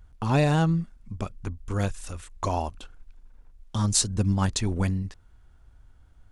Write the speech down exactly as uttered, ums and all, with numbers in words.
"I am but the breath of God," answered the mighty wind.